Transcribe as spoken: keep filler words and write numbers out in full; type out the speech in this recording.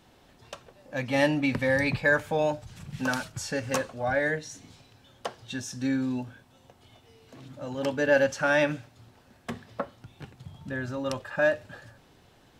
Again, be very careful not to hit wires. Just do a little bit at a time. There's a little cut